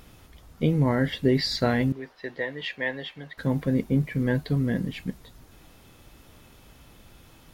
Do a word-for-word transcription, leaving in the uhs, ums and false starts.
In March they signed with the Danish management company Instrumental Management.